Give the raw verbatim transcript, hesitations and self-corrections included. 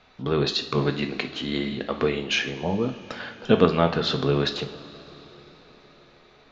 особливості поведінки тієї або іншої мови, треба знати особливості